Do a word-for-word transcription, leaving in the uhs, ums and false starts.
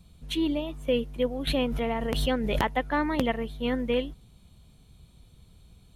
Chile se distribuye entre la región de Atacama y la región del